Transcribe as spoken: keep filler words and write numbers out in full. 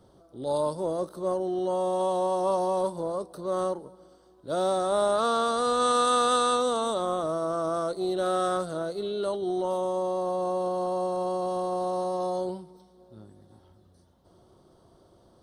الله أكبر الله أكبر لا إله إلا الله.